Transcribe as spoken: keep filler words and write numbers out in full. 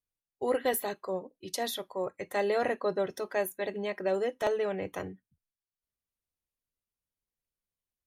Ur gezako, itsasoko eta lehorreko dortoka ezberdinak daude talde honetan.